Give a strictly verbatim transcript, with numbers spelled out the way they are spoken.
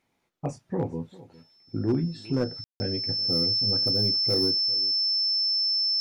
As provost, Louis led academic affairs and academic priorities.